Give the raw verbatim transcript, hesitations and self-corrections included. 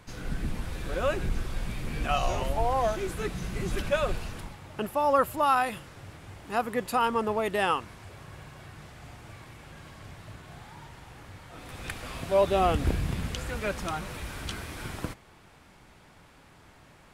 Really? No. So far. He's the, he's the coach. And fall or fly, have a good time on the way down. Well done. Still got time.